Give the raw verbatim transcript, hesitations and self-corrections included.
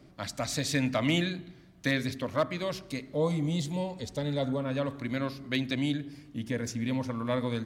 hasta sesenta mil test de estos rápidos, que hoy mismo están en la aduana ya los primeros veinte mil y que recibiremos a lo largo del